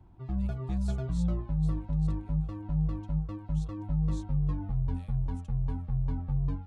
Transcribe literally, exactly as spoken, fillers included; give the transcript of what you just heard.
They can guess from symbols that it is to be a garden party or something of the sort. They are often given.